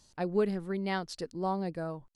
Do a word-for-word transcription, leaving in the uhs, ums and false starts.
I would have renounced it long ago.